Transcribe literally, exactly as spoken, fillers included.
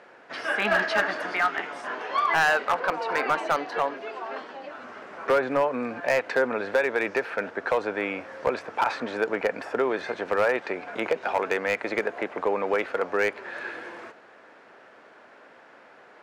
Seen each other, to be honest. Uh, I've come to meet my son Tom. Royce Norton Air Terminal is very, very different because of the, well, it's the passengers that we're getting through. It's such a variety. You get the holiday makers, you get the people going away for a break.